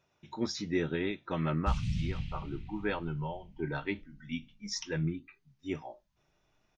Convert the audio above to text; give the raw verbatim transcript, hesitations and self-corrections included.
Il est considéré comme un martyr par le gouvernement de la République islamique d'Iran.